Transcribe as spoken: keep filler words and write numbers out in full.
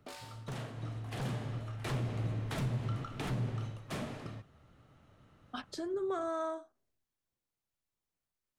啊，真的吗？